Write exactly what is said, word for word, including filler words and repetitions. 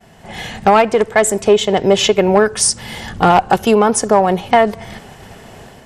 Now, I did a presentation at Michigan Works uh, a few months ago and had